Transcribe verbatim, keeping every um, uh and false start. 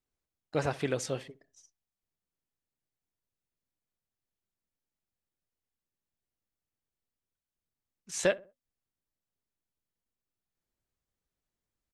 Cosas filosóficas. Se-